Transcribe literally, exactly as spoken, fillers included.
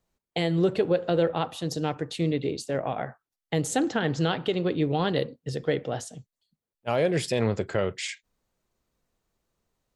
and look at what other options and opportunities there are. And sometimes not getting what you wanted is a great blessing. Now, I understand with a coach,